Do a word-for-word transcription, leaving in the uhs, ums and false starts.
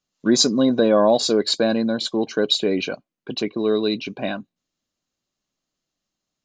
Recently, they are also expanding their school trips to Asia, particularly Japan.